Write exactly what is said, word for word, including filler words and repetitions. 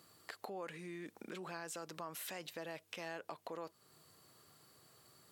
korhű ruházatban, fegyverekkel, akkor ott